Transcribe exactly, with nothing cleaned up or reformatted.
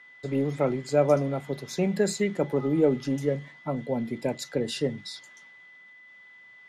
Els vius realitzaven una fotosíntesi que produïa oxigen en quantitats creixents.